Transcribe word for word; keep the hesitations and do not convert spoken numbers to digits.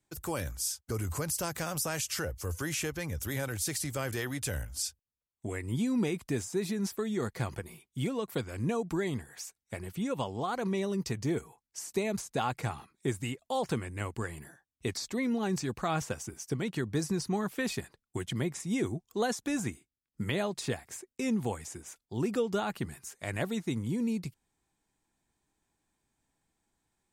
with Quince. Go to quince.com slash trip for free shipping and three sixty-five day returns. When you make decisions for your company, you look for the no-brainers. And if you have a lot of mailing to do, Stamps dot com is the ultimate no-brainer. It streamlines your processes to make your business more efficient, which makes you less busy. Mail checks, invoices, legal documents, and everything you need to